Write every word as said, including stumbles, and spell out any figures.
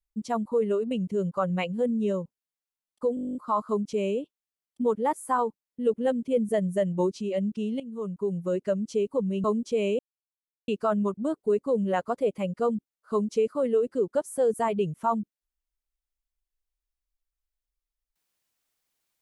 trong khôi lỗi bình thường còn mạnh hơn nhiều. Cũng khó khống chế. Một lát sau, Lục Lâm Thiên dần dần bố trí ấn ký linh hồn cùng với cấm chế của mình khống chế. Chỉ còn một bước cuối cùng là có thể thành công, khống chế khôi lỗi cửu cấp sơ giai đỉnh phong.